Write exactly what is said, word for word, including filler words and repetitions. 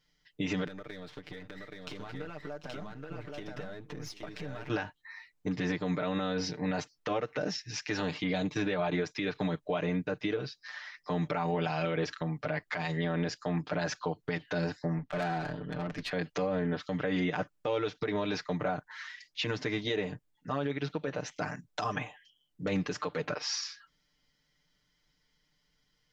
Y siempre nos reímos porque quemando la plata, ¿no? Porque literalmente es para quemarla. Entonces se compra unos, unas tortas, es que son gigantes de varios tiros, como de cuarenta tiros. Compra voladores, compra cañones, compra escopetas, compra, mejor dicho, de todo. Y nos compra y a todos los primos les compra, Chino, ¿usted qué quiere? No, yo quiero escopetas. Tan, tome, veinte escopetas.